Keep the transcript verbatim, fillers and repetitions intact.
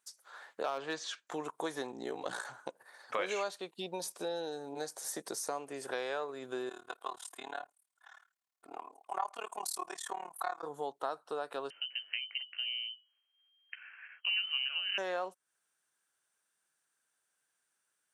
às vezes por coisa nenhuma. Pois. Mas eu acho que aqui nesta, nesta situação de Israel e de, da Palestina, na altura começou, deixou-me um bocado revoltado toda aquela Israel.